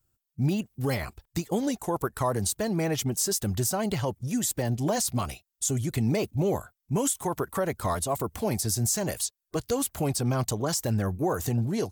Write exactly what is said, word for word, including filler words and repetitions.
Meet Ramp, the only corporate card and spend management system designed to help you spend less money so you can make more. Most corporate credit cards offer points as incentives, but those points amount to less than their worth in real